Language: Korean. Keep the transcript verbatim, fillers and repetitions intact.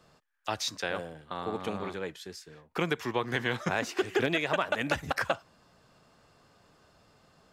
아 진짜요? 네, 아. 고급 정보를 제가 입수했어요. 그런데 불박 내면 아이씨 그런 얘기 하면 안 된다니까.